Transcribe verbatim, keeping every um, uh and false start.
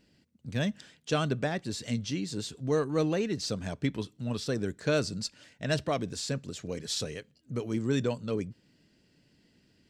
Okay, John the Baptist and Jesus were related somehow. People want to say they're cousins, and that's probably the simplest way to say it, but we really don't know